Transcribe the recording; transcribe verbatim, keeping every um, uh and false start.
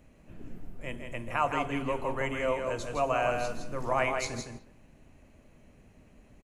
and, and how they do local radio, as well as the rights and